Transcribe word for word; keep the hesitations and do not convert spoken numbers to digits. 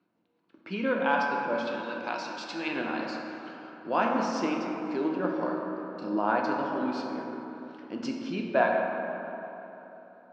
Peter asked the question in the passage to Ananias, "Why has Satan filled your heart to lie to the Holy Spirit and to keep back